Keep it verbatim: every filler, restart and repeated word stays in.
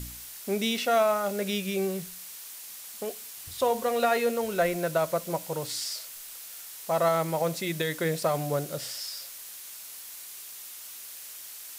Hindi siya nagiging sobrang layo nung line na dapat makross para makonsider ko yung someone as